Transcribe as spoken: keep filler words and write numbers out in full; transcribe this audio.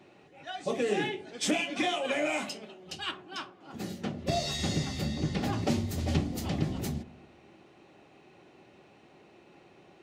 OK， 全跳来了。